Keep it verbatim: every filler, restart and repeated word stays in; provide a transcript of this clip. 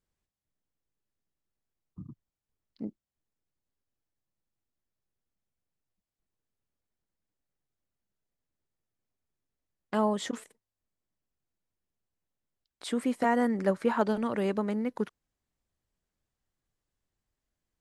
او شوف شوفي فعلا لو في حضانة قريبة منك